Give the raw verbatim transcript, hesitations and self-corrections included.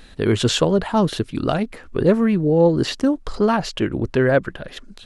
There is a solid house if you like, but every wall is still plastered with their advertisements.